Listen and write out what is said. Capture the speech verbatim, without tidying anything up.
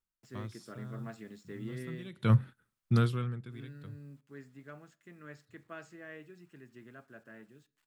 se ve que toda la Pasa. información esté No es tan bien. directo. No es realmente directo. Mm, pues digamos que no es que pase a ellos y que les llegue la plata a ellos,